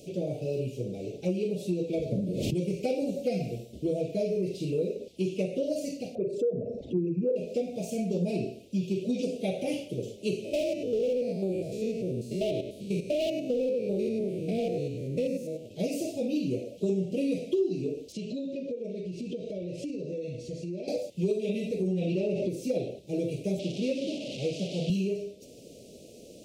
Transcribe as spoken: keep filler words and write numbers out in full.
que trabajar informal. Ahí hemos sido claros también. Lo que estamos buscando los alcaldes de Chiloé es que a todas estas personas que hoy día la están pasando mal y que cuyos catastros están en poder de las gobernaciones provinciales, que están en poder del gobierno regional, de la intendencia, a esas familias con un previo estudio, si cumplen con los requisitos establecidos de necesidad y obviamente con una mirada especial a lo que están sufriendo, a esas familias